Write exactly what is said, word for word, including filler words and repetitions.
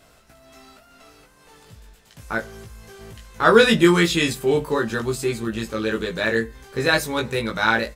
I I really do wish his full court dribble sticks were just a little bit better, because that's one thing about it.